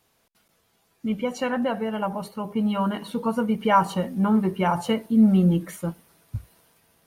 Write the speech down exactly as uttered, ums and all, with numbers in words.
Mi piacerebbe avere la vostra opinione su cosa vi piace, non vi piace in Minix.